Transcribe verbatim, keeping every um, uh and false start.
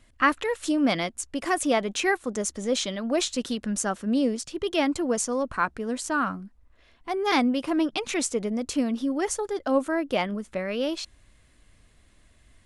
After a few minutes, because he had a cheerful disposition and wished to keep himself amused, he began to whistle a popular song. And then, becoming interested in the tune, he whistled it over again with variation.